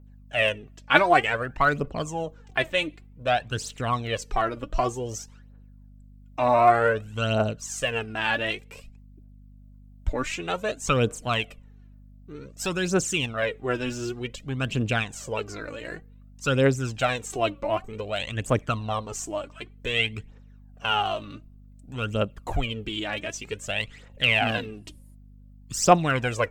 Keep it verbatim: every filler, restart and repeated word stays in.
And I don't like every part of the puzzle. I think that the strongest part of the puzzles are the cinematic portion of it. So it's like, so there's a scene, right, where there's this, we, we mentioned giant slugs earlier. So there's this giant slug blocking the way, and it's like the mama slug, like big, um, the queen bee, I guess you could say. And mm. somewhere there's like